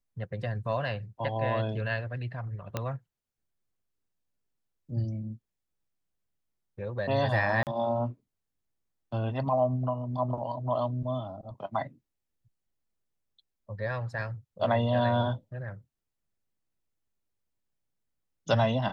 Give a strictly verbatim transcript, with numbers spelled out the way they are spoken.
nhập viện cho thành phố này, chắc ờ, Ôi. chiều nay tôi phải đi thăm nội tôi quá. Ừ. Kiểu Thế bệnh hơi hả? già. Ừ, thế mong ông mong mong ông nội ông ờ, khỏe mạnh. Còn kiểu không sao, Dạo này, rồi giờ này ờ, thế nào? dạo này hả?